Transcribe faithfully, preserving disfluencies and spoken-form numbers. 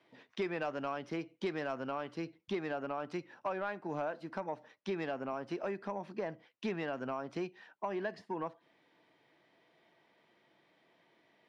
Give me another ninety. Give me another ninety. Give me another ninety. Oh, your ankle hurts. You've come off. Give me another ninety. Oh, you've come off again. Give me another ninety. Oh, your leg's fallen off.